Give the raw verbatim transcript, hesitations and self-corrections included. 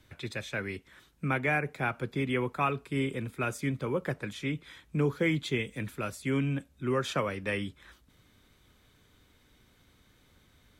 ټیټه شوې، مګر که په تیر یو کال کې انفلاسیون ته وکتل شي نو ښیي چې انفلاسیون لوړ شوی دی.